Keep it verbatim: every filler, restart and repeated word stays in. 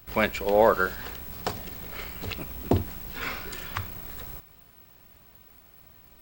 sequential order.